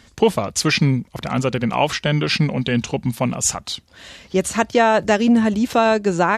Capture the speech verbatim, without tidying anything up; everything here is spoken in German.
Puffer zwischen auf der einen Seite den Aufständischen und den Truppen von Assad. Jetzt hat ja Darin Khalifa gesagt,